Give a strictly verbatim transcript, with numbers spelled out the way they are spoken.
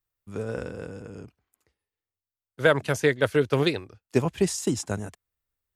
Uh... Vem kan segla förutom vind? Det var precis den jag